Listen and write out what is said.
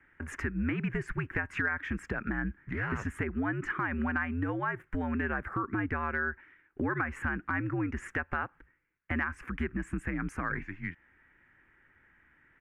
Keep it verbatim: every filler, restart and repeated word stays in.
to maybe this week that's your action step, man. Yeah. Is to say one time when I know I've blown it, I've hurt my daughter or my son, I'm going to step up and ask forgiveness and say, I'm sorry. It's a huge